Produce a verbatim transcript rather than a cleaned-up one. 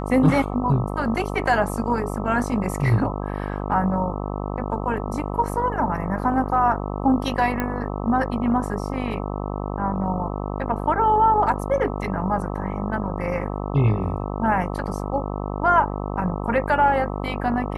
全然もう、そうできてたらすごい素晴らしいんですけど、あの、やっぱこれ実行するのがね、なかなか根気がいる、ま、いりますし、あの、やっぱフォロワーを集めるっていうのはまず大変なので、ええ。はい、ちょっとそこは、あの、これからやっていかなきゃ